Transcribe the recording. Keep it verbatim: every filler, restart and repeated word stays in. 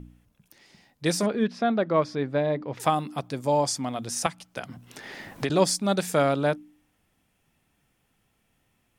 Det som var utsända gav sig iväg och fann att det var som han hade sagt dem. Det lossnade fölet